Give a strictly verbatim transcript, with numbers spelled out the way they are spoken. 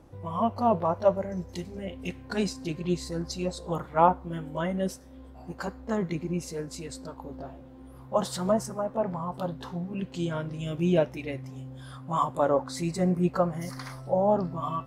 वहाँ का वातावरण दिन में इक्कीस डिग्री सेल्सियस और रात में माइनस इकहत्तर डिग्री सेल्सियस तक होता है और समय समय पर वहाँ पर धूल की आंधियाँ भी आती रहती हैं। वहाँ पर ऑक्सीजन भी कम है और वहाँ